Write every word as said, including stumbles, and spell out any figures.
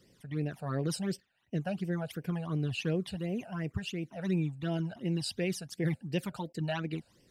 for doing that for our listeners. And thank you very much for coming on the show today. I appreciate everything you've done in this space. It's very difficult to navigate